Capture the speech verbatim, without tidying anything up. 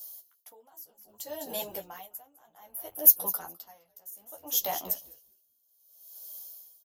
Thomas und Ute nehmen gemeinsam an einem Fitnessprogramm teil, das den Rücken stärken soll.